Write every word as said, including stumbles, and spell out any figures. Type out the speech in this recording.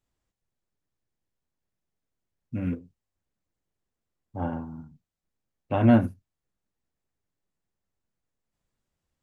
음. 아, 나는